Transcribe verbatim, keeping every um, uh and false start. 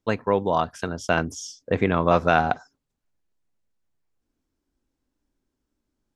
like Roblox in a sense, if you know about that.